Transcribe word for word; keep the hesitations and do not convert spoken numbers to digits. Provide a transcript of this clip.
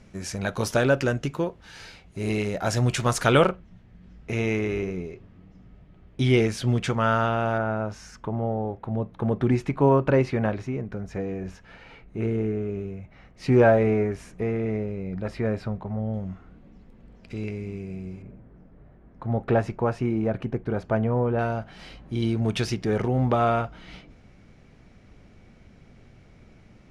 es en la costa del Atlántico, eh, hace mucho más calor eh, y es mucho más como, como, como turístico tradicional, ¿sí? Entonces, eh, ciudades, eh, las ciudades son como, eh, como clásico así, arquitectura española y mucho sitio de rumba.